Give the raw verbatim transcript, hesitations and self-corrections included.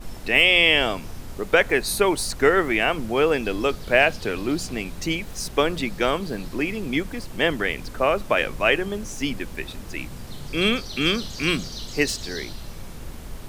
Damn! Rebecca is so scurvy, I'm willing to look past her loosening teeth, spongy gums, and bleeding mucous membranes caused by a vitamin C deficiency. Mm-mm-mm. History.